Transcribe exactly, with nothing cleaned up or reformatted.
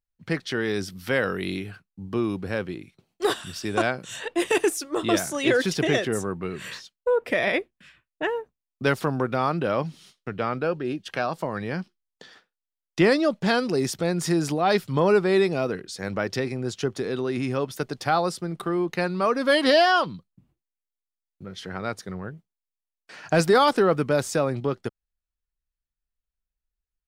picture is very boob heavy. You see that? It's mostly yeah, her It's just tits. a picture of her boobs. Okay. Eh. They're from Redondo, Redondo Beach, California. Daniel Pendley spends his life motivating others, and by taking this trip to Italy, he hopes that the Talisman crew can motivate him. I'm not sure how that's going to work. As the author of the best-selling book, The